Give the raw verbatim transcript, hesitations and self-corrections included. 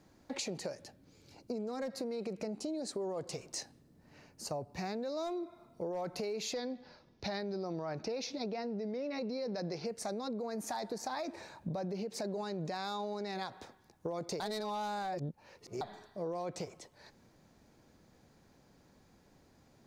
action to it. In order to make it continuous, we rotate. So pendulum, rotation, pendulum, rotation. Again, the main idea that the hips are not going side to side, but the hips are going down and up. Rotate. And then uh, rotate.